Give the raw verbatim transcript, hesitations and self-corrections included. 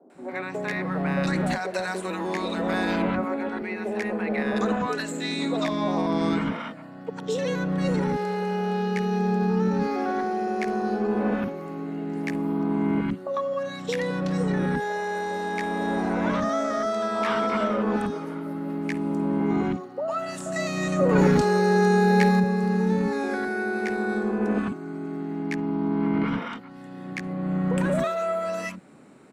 We're gonna stay for man. Like tap that ass with a ruler, man. Never gonna be the same again. I don't wanna see you on a champion.